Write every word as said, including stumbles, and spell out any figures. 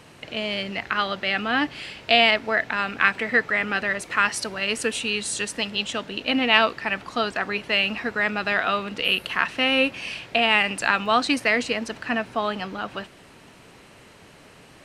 in Alabama, and where um, after her grandmother has passed away, so she's just thinking she'll be in and out, kind of close everything. Her grandmother owned a cafe, and um, while she's there she ends up kind of falling in love with